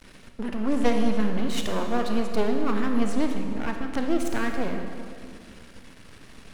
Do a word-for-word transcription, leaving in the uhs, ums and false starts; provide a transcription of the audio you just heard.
But whither he vanished, or what he is doing, or how he is living, I've not the least idea.